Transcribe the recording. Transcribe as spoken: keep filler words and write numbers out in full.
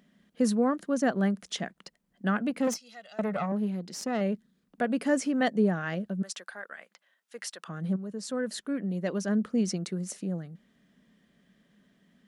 His warmth was at length checked, not because he had uttered all he had to say, but because he met the eye of Mister Cartwright, fixed upon him with a sort of scrutiny that was unpleasing to his feeling.